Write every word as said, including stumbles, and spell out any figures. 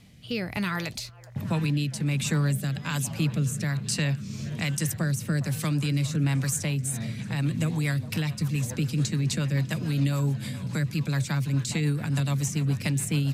here in Ireland. What we need to make sure is that as people start to uh, disperse further from the initial member states, um, that we are collectively speaking to each other, that we know where people are travelling to, and that obviously we can see